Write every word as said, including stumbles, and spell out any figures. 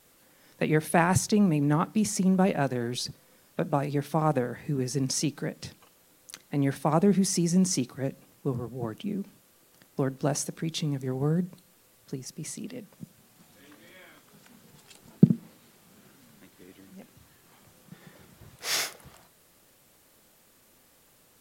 that your fasting may not be seen by others, but by your Father who is in secret. And your Father who sees in secret will reward you. Lord, bless the preaching of your word. Please be seated. Amen. Thank you, Adrian. Yep.